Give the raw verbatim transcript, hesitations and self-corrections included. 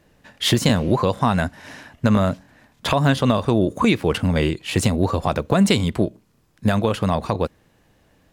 实现无核化呢？那么朝韩首脑会晤会否成为实现无核化的关键一步？两国首脑跨过